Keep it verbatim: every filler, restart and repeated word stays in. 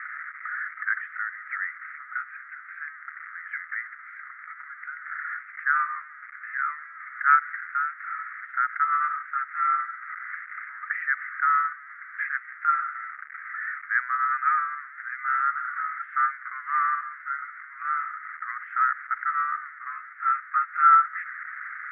X thirty-three from Hudson. Please repeat. Santa Quinta. Ciao, Dio, Gatta, Sata, Sata, Ukshipta, Ukshipta, Vimana, Vimana, Sankula, Sankula, Rotsarpata, Rotsarpata.